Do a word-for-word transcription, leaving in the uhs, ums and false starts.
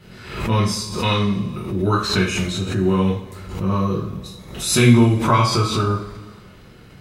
on, on workstations, if you will. Uh, single processor